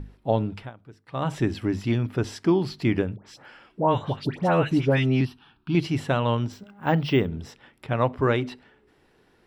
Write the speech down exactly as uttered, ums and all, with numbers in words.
On-campus classes resume for school students, while hospitality venues, beauty salons and gyms can operate